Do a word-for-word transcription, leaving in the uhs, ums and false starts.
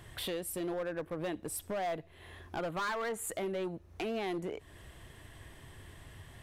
in order to prevent the spread of the virus, and they and